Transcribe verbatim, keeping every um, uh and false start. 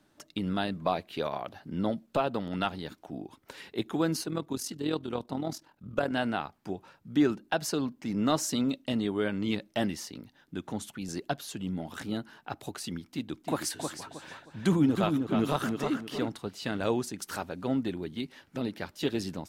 in my backyard, non pas dans mon arrière-cour. Et Cohen se moque aussi d'ailleurs de leur tendance banana pour build absolutely nothing anywhere near anything. Ne construisez absolument rien à proximité de quoi que ce soit. D'où une, ra- une rareté qui entretient la hausse extravagante des loyers dans les quartiers résidentiels.